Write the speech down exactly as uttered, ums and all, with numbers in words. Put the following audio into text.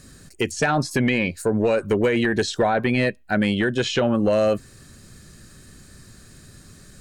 It sounds to me, from what the way you're describing it, I mean, you're just showing love.